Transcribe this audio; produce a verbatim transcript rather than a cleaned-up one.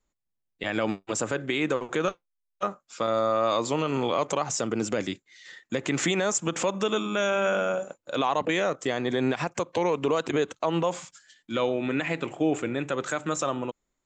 يعني لو مسافات بعيدة وكده، فأظن إن القطر أحسن بالنسبة لي. لكن في ناس بتفضل ال- العربيات، يعني لأن حتى الطرق دلوقتي بقت أنظف. لو من ناحية الخوف إن أنت بتخاف مثلا من